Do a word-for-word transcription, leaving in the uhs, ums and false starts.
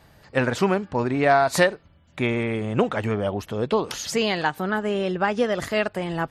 El resumen podría ser que nunca llueve a gusto de todos. Sí, en la zona del Valle del Jerte, en la